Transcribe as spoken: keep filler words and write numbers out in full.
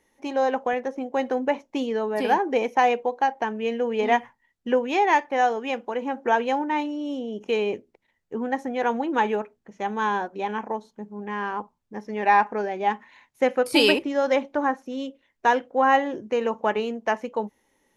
estilo de los cuarenta cincuenta un vestido, ¿verdad? Sí. De esa época también lo Mm, hubiera, lo hubiera quedado bien. Por ejemplo, había una ahí que es una señora muy mayor, que se llama Diana Ross, que es una, una señora afro de allá. Se fue con un sí. vestido de estos así, tal cual de los cuarenta así